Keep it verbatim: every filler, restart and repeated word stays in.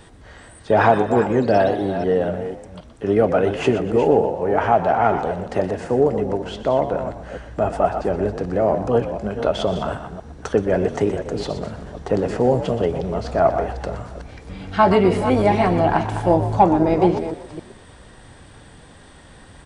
Så jag hade bodde ju där i, eller jobbade i tjugo år och jag hade aldrig en telefon i bostaden. Bara för att jag ville inte bli avbruten av sådana trivialiteter som en telefon som ringer när man ska arbeta. Hade du fria händer att få komma med vilka